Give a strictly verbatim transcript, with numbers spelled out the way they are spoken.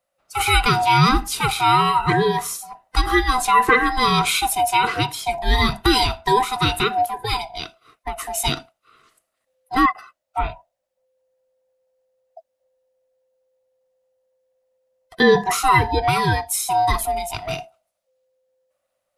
就是感觉确实很有意思。但他们其实发生的事情其实还挺多的，但也都是在家庭聚会里面会出现。那对，呃，不是，我没有亲的兄弟姐妹。